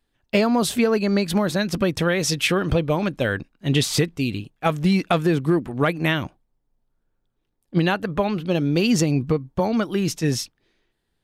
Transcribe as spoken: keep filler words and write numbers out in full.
I almost feel like it makes more sense to play Torres at short and play Bohm at third and just sit Didi of the of this group right now. I mean, not that Bohm's been amazing, but Bohm at least is